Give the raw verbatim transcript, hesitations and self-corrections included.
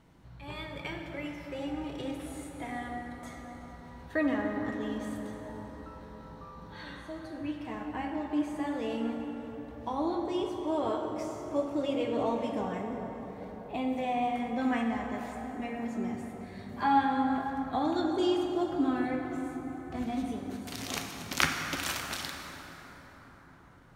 And everything is stamped, for now at least. So to recap, I will be selling all of these books. Hopefully they will all be gone. And then, don't mind that, that's, my room is a mess. Um, all of these bookmarks, and then zines.